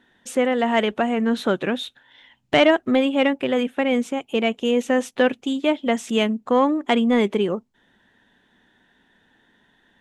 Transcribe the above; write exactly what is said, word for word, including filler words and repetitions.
eran las arepas de nosotros, pero me dijeron que la diferencia era que esas tortillas las hacían con harina de trigo.